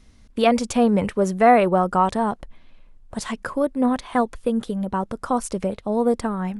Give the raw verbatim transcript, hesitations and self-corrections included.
The entertainment was very well got up, but I could not help thinking about the cost of it all the time.